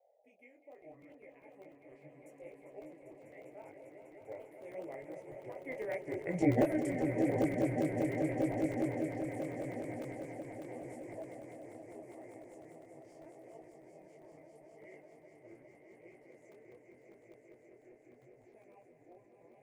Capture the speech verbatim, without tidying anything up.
Begin by ordering your at-home version today for only fourteen ninety-five. Broad clear aligners with doctor directed and delivered to